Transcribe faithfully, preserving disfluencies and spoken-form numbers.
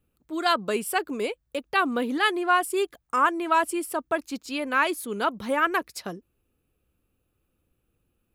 पूरा बैसक मे एकटा महिला निवासीक आन निवासी सभ पर चिचियेनाइ सुनब भयानक छल।